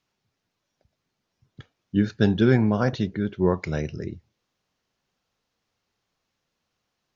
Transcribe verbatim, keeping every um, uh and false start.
You've been doing mighty good work lately.